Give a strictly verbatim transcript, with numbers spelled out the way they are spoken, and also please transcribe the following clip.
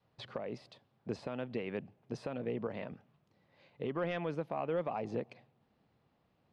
Christ, the son of David, the son of Abraham. Abraham was the father of Isaac,